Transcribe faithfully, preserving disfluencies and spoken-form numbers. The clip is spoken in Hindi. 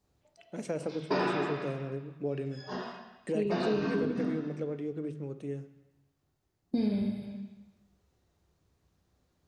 ऐसा ऐसा कुछ महसूस होता है हमारे बॉडी में। जी क्रैकिंग जी साउंड भी कभी कभी मतलब हड्डियों के बीच में होती है। हम्म।